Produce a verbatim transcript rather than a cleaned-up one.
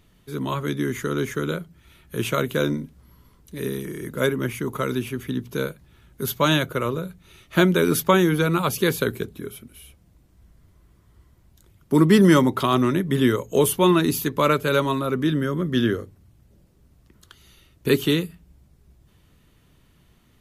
Bizi mahvediyor şöyle şöyle. E, Şarkel'in e, gayrimeşru kardeşi Filip de İspanya kralı. Hem de İspanya üzerine asker sevk et diyorsunuz. Bunu bilmiyor mu Kanuni? Biliyor. Osmanlı istihbarat elemanları bilmiyor mu? Biliyor. Peki